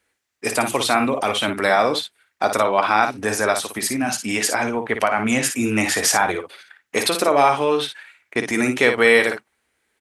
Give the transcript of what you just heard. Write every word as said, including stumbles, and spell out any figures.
están forzando a los empleados a trabajar desde las oficinas y es algo que para mí es innecesario. Estos trabajos que tienen que ver